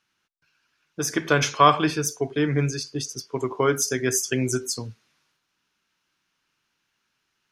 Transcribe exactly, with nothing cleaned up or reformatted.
Es gibt ein sprachliches Problem hinsichtlich des Protokolls der gestrigen Sitzung.